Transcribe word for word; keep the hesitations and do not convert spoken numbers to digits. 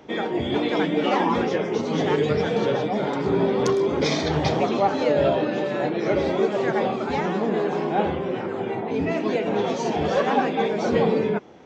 Et même il y a